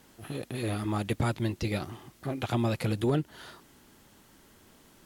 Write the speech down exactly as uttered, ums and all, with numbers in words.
ama departmentiga dhaqamada kala duwan